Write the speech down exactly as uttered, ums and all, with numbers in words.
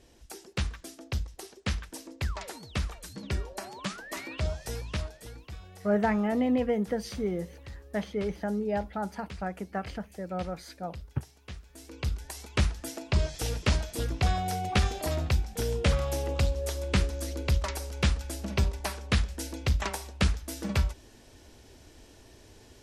Roedd angen i ni fynd yn syth, felly aethon ni a'r plant adra gyda'r llythyr o'r ysgol.